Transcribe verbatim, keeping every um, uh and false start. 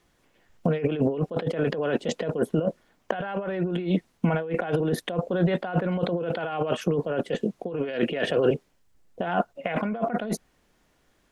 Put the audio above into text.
উনি এগুলি ভুল পথে চালিত করার চেষ্টা করছিল। তারা আবার এগুলি মানে ওই কাজগুলি স্টপ করে দিয়ে তাদের মতো করে তারা আবার শুরু করার চেষ্টা করবে আর কি, আশা করি। তা এখন ব্যাপারটা হচ্ছে